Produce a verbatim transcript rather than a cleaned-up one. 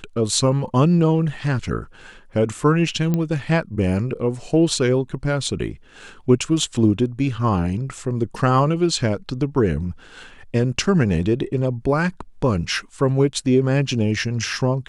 of some unknown hatter had furnished him with a hatband of wholesale capacity, which was fluted behind from the crown of his hat to the brim, and terminated in a black bunch from which the imagination shrunk